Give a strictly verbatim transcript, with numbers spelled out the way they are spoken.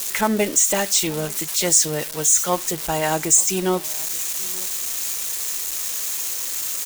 recumbent statue of the Jesuit was sculpted by Agostino